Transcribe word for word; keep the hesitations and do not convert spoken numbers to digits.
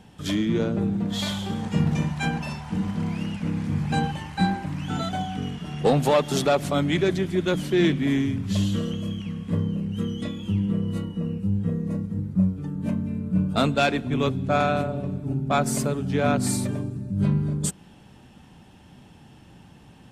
Dias. Com votos da família de vida feliz, andar e pilotar um pássaro de aço.